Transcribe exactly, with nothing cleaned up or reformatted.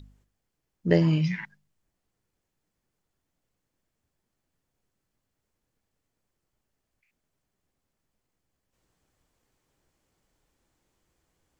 네.